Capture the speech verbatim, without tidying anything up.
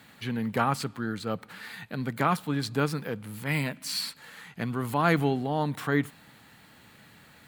and gossip rears up, and the gospel just doesn't advance, and revival long prayed for